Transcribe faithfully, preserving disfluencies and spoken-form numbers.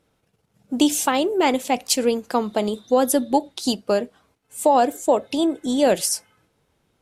The Fine Manufacturing Company was a bookkeeper for fourteen years.